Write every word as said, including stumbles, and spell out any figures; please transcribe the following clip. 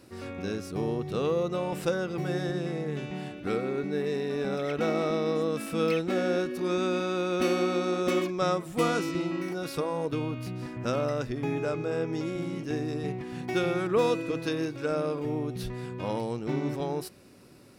des automnes enfermés, le nez à la fenêtre. Ma voisine sans doute a eu la même idée de l'autre côté de la route en ouvrant